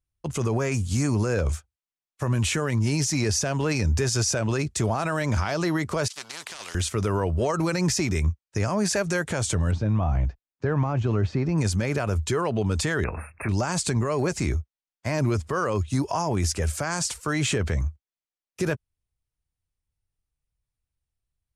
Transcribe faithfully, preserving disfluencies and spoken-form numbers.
for the way you live. From ensuring easy assembly and disassembly to honoring highly requested new colors for their award-winning seating, they always have their customers in mind. Their modular seating is made out of durable materials to last and grow with you. And with Burrow, you always get fast, free shipping. Get a